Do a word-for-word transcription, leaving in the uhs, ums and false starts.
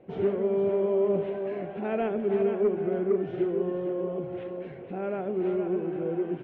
حرم رو برو شو حرم رو برو